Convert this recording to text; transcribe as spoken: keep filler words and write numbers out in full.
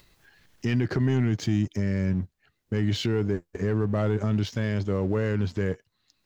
in the community and making sure that everybody understands the awareness that